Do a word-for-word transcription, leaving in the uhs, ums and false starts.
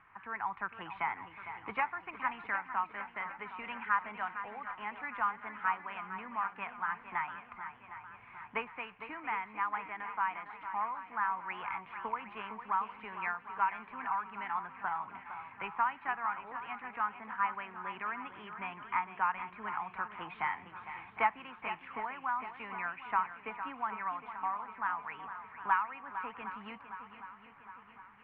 After an altercation. The Jefferson County Sheriff's Office says the shooting happened on Old Andrew Johnson Highway in New Market last night. They say two men, now identified as Charles Lowry and Troy James Wells Junior, got into an argument on the phone. They saw each other on Old Andrew Johnson Highway later in the evening and got into an altercation. Deputies say Troy Wells Junior shot fifty-one-year-old Charles Lowry. Lowry was taken to U T